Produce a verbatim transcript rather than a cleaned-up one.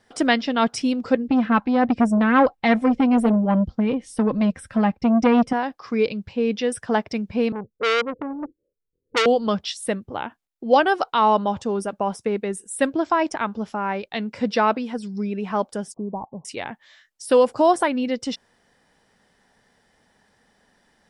To mention, our team couldn't be happier because now everything is in one place. So it makes collecting data, creating pages, collecting payment, everything so much simpler. One of our mottos at Boss Babe is simplify to amplify, and Kajabi has really helped us do that this year. So of course I needed to